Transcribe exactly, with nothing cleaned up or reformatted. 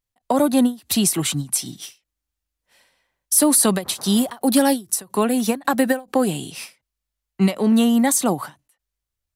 O rodinných příslušnících. Jsou sobečtí a udělají cokoliv, jen aby bylo po jejich. Neumějí naslouchat.